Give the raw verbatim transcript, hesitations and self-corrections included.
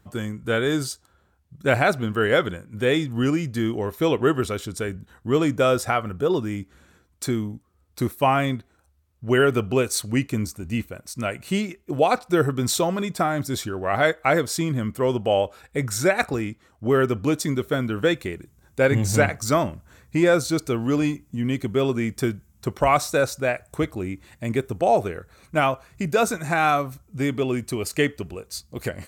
something that is that has been very evident. They really do, or Phillip Rivers, I should say, really does have an ability to to find where the blitz weakens the defense. Like he watched, there have been so many times this year where I I have seen him throw the ball exactly where the blitzing defender vacated, that exact mm-hmm. zone. He has just a really unique ability to to process that quickly and get the ball there. Now, he doesn't have the ability to escape the blitz. Okay.